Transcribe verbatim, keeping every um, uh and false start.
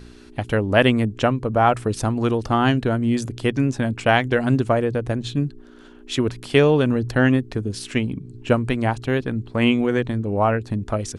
After letting it jump about for some little time to amuse the kittens and attract their undivided attention, she would kill and return it to the stream, jumping after it and playing with it in the water to entice it.